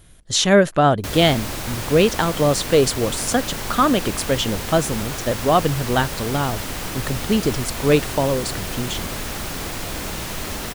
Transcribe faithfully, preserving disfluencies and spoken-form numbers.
The sheriff bowed again, and the great outlaw's face wore such a comic expression of puzzlement that Robin Hood laughed aloud and completed his great follower's confusion.